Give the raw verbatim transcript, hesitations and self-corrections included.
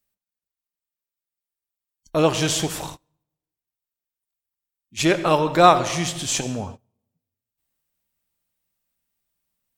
Alors je souffre. J'ai un regard juste sur moi.